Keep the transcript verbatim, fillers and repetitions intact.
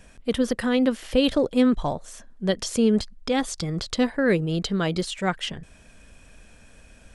It was a kind of fatal impulse that seemed destined to hurry me to my destruction.